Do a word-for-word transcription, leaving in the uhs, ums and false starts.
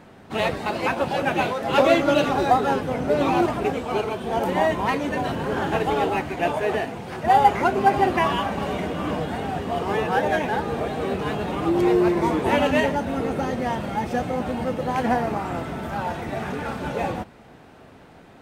Aisyah tuh untuk bertukar